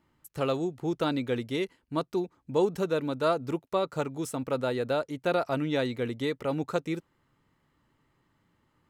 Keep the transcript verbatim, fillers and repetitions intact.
ಸ್ಥಳವು ಭೂತಾನಿಗಳಿಗೆ ಮತ್ತು ಬೌದ್ಧಧರ್ಮದ ದ್ರುಕ್ಪಾ ಖರ್ಗು ಸಂಪ್ರದಾಯದ ಇತರ ಅನುಯಾಯಿಗಳಿಗೆ ಪ್ರಮುಖ ತೀರ್ಥಕ್ಷೇತ್ರವಾಗಿದೆ.